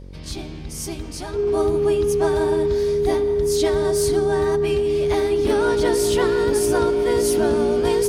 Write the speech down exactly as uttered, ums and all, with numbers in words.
Chasing tumbleweeds, but that's just who I be, and you're just trying to stop this rolling.